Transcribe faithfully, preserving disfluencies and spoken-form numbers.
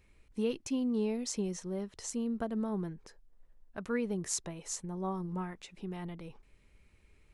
The eighteen years he has lived seem but a moment, a breathing space in the long march of humanity.